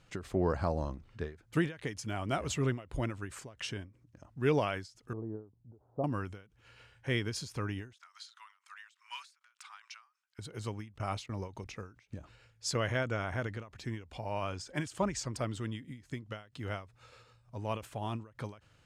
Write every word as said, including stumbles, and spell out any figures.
for how long, Dave? Three decades now. And that was really my point of reflection. Yeah. Realized earlier this summer that, hey, this is thirty years now. This is going on thirty years. Most of that time, John, as, as a lead pastor in a local church. Yeah. So I had, uh, had a good opportunity to pause. And it's funny sometimes when you, you think back, you have a lot of fond recollections